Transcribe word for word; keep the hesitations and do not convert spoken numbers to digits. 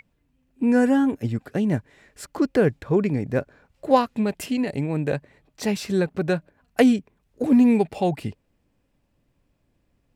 ꯉꯔꯥꯡ ꯑꯌꯨꯛ ꯑꯩꯅ ꯁ꯭ꯀꯨꯇꯔ ꯊꯧꯔꯤꯉꯩꯗ ꯀ꯭ꯋꯥꯛ ꯃꯊꯤꯅ ꯑꯩꯉꯣꯟꯗ ꯆꯥꯏꯁꯤꯜꯂꯛꯄꯗ ꯑꯩ ꯑꯣꯅꯤꯡꯕ ꯐꯥꯎꯈꯤ꯫